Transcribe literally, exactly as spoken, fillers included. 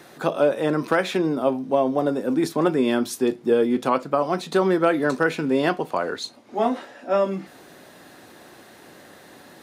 an impression of well, one of the, at least one of the amps that uh, you talked about. Why don't you tell me about your impression of the amplifiers? Well, um,